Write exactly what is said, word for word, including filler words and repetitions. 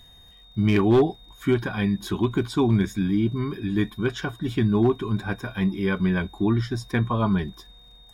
Miro führte ein zurückgezogenes Leben, litt wirtschaftliche Not und hatte ein eher melancholisches Temperament.